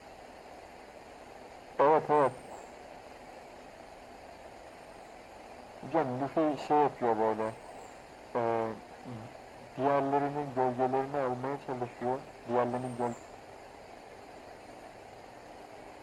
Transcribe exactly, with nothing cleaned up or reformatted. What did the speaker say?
Evet evet. Yani Luffy şey yapıyor böyle. E, diğerlerinin gölgelerini almaya çalışıyor. Diğerlerinin göl